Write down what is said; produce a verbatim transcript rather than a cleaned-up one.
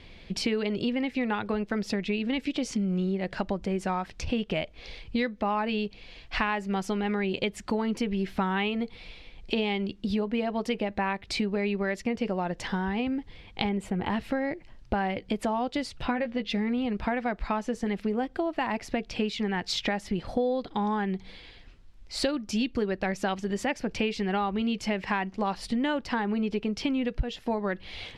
too. And even if you're not going from surgery, even if you just need a couple days off, take it. Your body has muscle memory. It's going to be fine. And you'll be able to get back to where you were. It's going to take a lot of time and some effort, but it's all just part of the journey and part of our process. And if we let go of that expectation and that stress, we hold on so deeply with ourselves to this expectation that, oh, we need to have had lost no time. We need to continue to push forward.